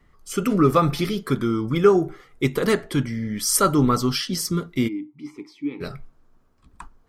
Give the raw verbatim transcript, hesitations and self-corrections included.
Ce double vampirique de Willow est adepte du sadomasochisme et bisexuel.